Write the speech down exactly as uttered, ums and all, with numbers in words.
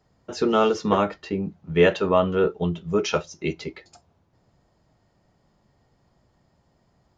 Internationales Marketing, Wertewandel und Wirtschaftsethik.